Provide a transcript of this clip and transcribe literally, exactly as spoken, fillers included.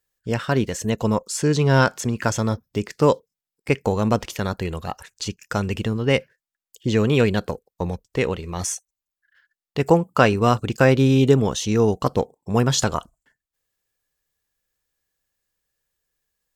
やはりですね、この数字が積み重なっていくと、結構頑張ってきたなというのが実感できるので、非常に良いなと思っております。で、今回は振り返りでもしようかと思いましたが、